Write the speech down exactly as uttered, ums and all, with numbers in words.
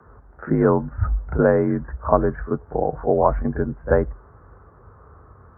Fields played college football for Washington State.